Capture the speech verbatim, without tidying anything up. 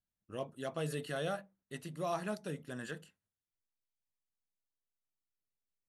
Rab- Yapay zekaya etik ve ahlak da yüklenecek.